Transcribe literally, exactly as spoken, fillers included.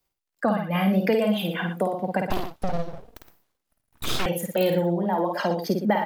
ก่อนหน้านี้ก็ยังเห็นทำตัวปกติใครจะไปรู้ล่ะว่าเขาคิดแบบ